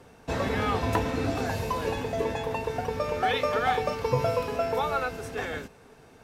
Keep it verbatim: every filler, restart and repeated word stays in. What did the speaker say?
Ready? All right. Falling up the stairs.